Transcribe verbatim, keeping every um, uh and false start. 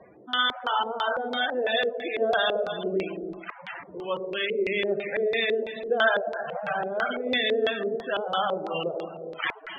عالمه فيها وصيح السلام ينتظر